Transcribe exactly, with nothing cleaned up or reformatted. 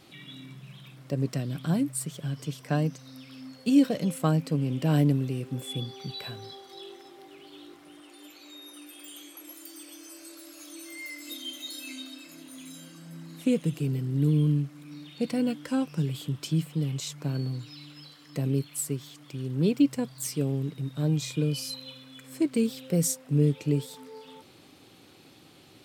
damit deine Einzigartigkeit ihre Entfaltung in deinem Leben finden kann. Wir beginnen nun mit einer körperlichen tiefen Entspannung, damit sich die Meditation im Anschluss für dich bestmöglich